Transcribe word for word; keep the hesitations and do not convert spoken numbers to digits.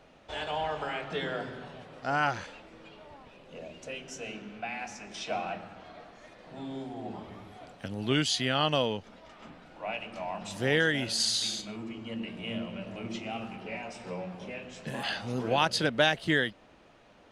That arm right there. Ah. Yeah, takes a massive shot. Ooh. And Luciano. Riding arms. Very moving into him, and Luciano De Castro. Watching it back here.